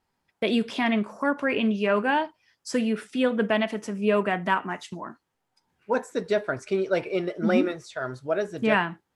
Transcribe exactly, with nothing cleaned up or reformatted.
that you can incorporate in yoga so you feel the benefits of yoga that much more. What's the difference? Can you, like in, in mm-hmm. layman's terms, what is the difference? Yeah.